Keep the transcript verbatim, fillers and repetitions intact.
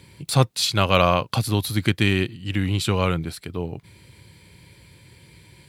察知しながら活動を続けている印象があるんですけど、